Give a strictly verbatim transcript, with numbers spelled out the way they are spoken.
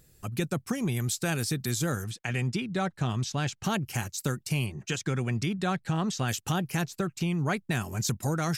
Get the premium status it deserves at Indeed.com slash Podcats13. Just go to Indeed.com slash Podcats13 right now and support our